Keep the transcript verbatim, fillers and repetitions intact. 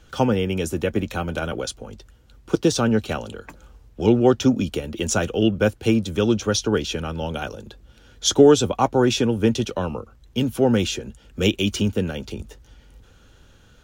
culminating as the deputy commandant at West Point. Put this on your calendar. World War Two weekend inside Old Bethpage Village Restoration on Long Island. Scores of operational vintage armor. In formation, May eighteenth and nineteenth.